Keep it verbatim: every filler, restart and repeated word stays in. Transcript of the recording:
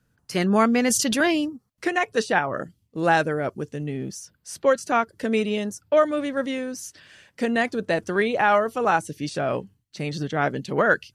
ten more minutes to dream. Connect the shower. Lather up with the news, sports talk, comedians, or movie reviews. Connect with that three-hour philosophy show. Change the drive into work